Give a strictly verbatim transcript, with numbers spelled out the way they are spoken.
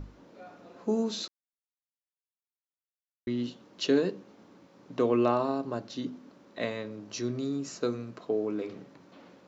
Hu Tsu Richard Dollah Majid and Junie Sng Poh Leng